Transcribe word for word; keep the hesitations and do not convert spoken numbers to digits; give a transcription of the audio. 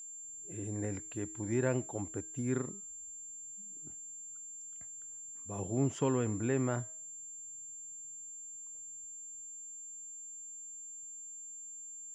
en el que pudieran competir bajo un solo emblema,